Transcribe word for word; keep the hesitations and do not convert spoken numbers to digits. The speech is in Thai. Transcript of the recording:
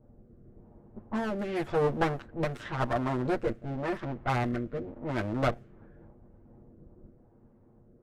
พ่อแม่เขาบังบังคับอะมันถ้าเกิดกูไม่ทำตามมันก็เหมือนแบบ